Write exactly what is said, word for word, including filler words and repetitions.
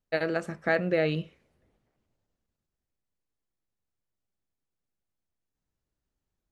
la sacan de ahí.